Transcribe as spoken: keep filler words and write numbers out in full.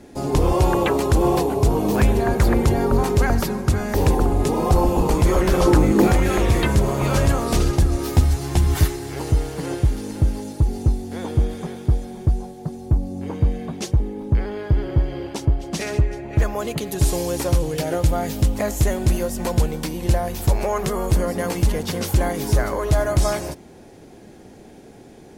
S M B us more money be life. From on road, now we catching flies. A whole lot of fun.